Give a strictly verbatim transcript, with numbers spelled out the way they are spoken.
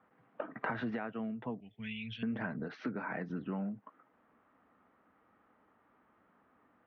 他是家中透过婚姻生产的四个孩子中